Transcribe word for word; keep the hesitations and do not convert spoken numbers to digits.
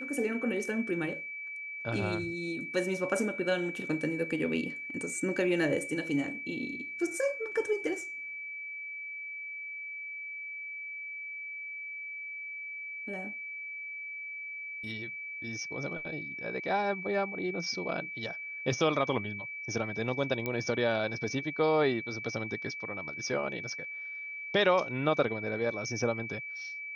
creo que salieron cuando yo estaba en primaria. Ajá. Y pues mis papás sí me cuidaban mucho el contenido que yo veía. Entonces nunca vi una de Destino Final. Y pues sí, nunca tuve interés. Hola. Y, y ¿cómo se llama? Y ya de que ah, voy a morir, no se suban. Y ya. Es todo el rato lo mismo, sinceramente. No cuenta ninguna historia en específico y pues supuestamente que es por una maldición y no sé qué. Pero no te recomendaría verla, sinceramente.